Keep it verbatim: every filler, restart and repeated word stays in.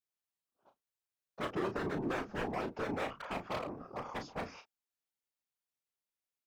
Dydw i ddim yn meddwl mai dyna'r cafan, achos mae